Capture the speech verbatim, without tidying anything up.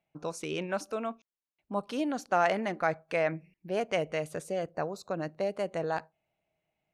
tosi innostunut. Mua kiinnostaa ennen kaikkea V T T:ssä se, että uskon, että V T T:llä